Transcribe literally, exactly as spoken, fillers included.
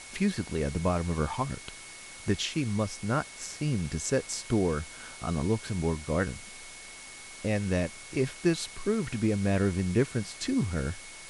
confusedly at the bottom of her heart that she must not seem to set store on the Luxembourg garden, and that if this proved to be a matter of indifference to her,